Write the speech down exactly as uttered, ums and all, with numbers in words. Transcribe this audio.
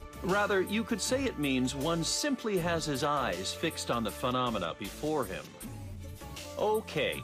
Rather, you could say it means one simply has his eyes fixed on the phenomena before him. Okay,